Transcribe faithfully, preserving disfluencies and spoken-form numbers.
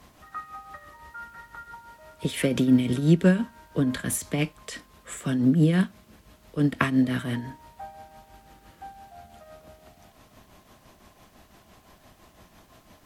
Ich verdiene Liebe und Respekt von mir und anderen.